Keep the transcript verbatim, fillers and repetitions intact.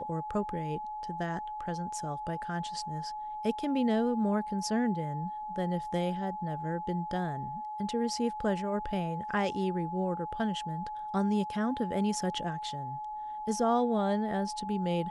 or appropriate to that present self by consciousness, it can be no more concerned in than if they had never been done, and to receive pleasure or pain, that is reward or punishment, on the account of any such action, is all one as to be made